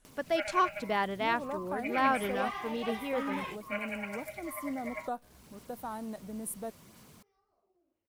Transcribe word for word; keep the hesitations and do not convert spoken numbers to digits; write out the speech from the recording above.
but they talked about it afterward loud enough for me to hear them.